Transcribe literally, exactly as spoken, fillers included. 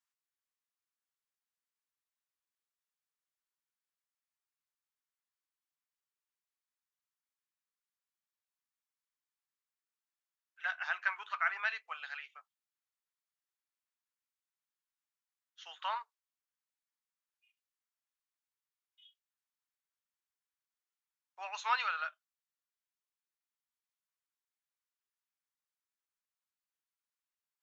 لا، هل كان بيطلق عليه ملك ولا خليفة؟ سلطان؟ هو عثماني ولا لا؟